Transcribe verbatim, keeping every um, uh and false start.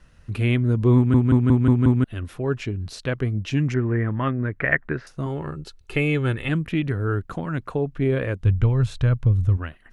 came the boom, boom, boom, boom, boom, boom, and Fortune, stepping gingerly among the cactus thorns, came and emptied her cornucopia at the doorstep of the ranch.